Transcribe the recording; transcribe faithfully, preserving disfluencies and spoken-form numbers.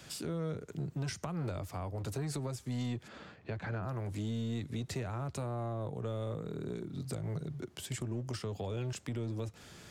äh, eine spannende Erfahrung. Tatsächlich sowas wie, ja, keine Ahnung, wie, wie Theater oder äh, sozusagen psychologische Rollenspiele oder sowas.